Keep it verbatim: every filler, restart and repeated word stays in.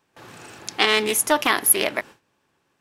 And you still can't see it very